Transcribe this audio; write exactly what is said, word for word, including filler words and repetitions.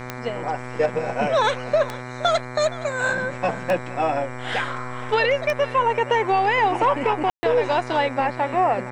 Por isso que eu tô falando que tá igual eu, só porque eu botei um negócio lá embaixo agora.